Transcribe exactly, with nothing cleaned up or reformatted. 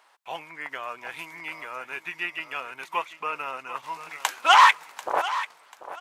Hungry gun, a hinging gun, a digging gun, a squash banana, hungry.